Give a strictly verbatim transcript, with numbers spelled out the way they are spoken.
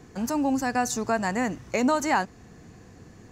안전공사가 주관하는 에너지 안